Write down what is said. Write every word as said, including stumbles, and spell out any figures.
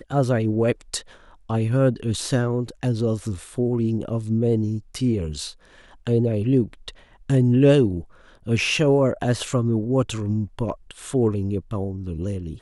As I wept, I heard a sound as of the falling of many tears, and I looked, and lo, a shower as from a watering pot falling upon the lily.